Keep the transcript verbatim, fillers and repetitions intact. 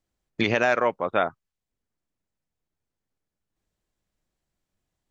Ligera de ropa, o sea.